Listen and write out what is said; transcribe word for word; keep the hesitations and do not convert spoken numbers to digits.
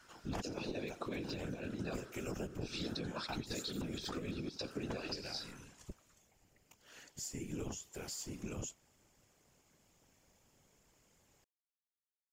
On a travaillé avec Coelia Palamina, fille de Marcus Aquinius Comenius Apollinaris. Siglos tras siglos